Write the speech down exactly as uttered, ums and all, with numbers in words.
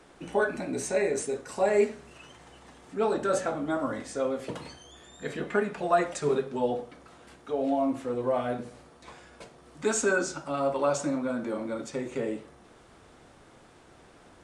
important thing to say is that clay really does have a memory, so if, if you're pretty polite to it, it will go along for the ride. This is uh, the last thing I'm going to do. I'm going to take a